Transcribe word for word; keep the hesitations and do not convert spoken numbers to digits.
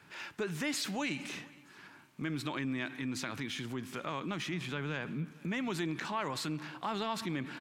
But this week, Mim's not in the in the second. I think she's with, oh, no, she is. She's over there. Mim was in Kairos, and I was asking Mim,